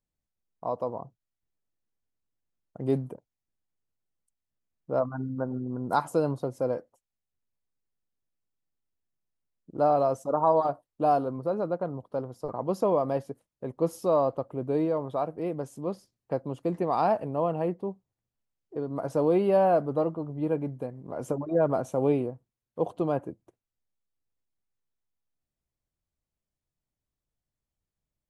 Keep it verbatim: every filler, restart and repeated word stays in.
اه طبعا. جدا. ده من من من احسن المسلسلات. لا لا الصراحة هو لا لا، المسلسل ده كان مختلف الصراحة. بص هو ماشي، القصة تقليدية ومش عارف ايه، بس بص كانت مشكلتي معاه ان هو نهايته مأساوية بدرجة كبيرة جدا، مأساوية مأساوية. أخته ماتت.